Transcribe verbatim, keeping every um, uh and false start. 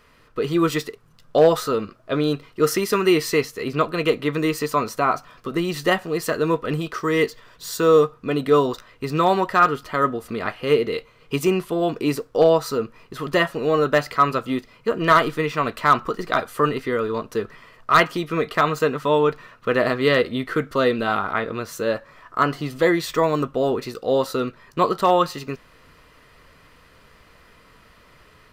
but he was just awesome. I mean, you'll see some of the assists. He's not going to get given the assists on stats, but he's definitely set them up, and he creates so many goals. His normal card was terrible for me. I hated it. His inform is awesome. It's definitely one of the best cams I've used. He's got ninety finishing on a cam. Put this guy up front if you really want to. I'd keep him at cam centre forward, but uh, yeah, you could play him there, I must say. And he's very strong on the ball, which is awesome. Not the tallest, as you can